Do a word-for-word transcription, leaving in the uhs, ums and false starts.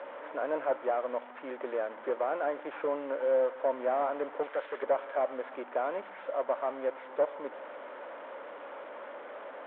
in eineinhalb Jahren noch viel gelernt. Wir waren eigentlich schon äh, vor einem Jahr an dem Punkt, dass wir gedacht haben, es geht gar nichts, aber haben jetzt doch mit